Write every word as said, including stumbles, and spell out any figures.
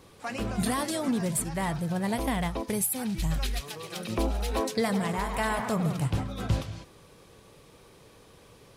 Radio Universidad de Guadalajara presenta La Maraca Atómica.